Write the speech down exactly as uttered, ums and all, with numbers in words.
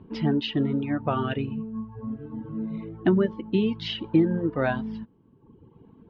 tension in your body. And with each in-breath,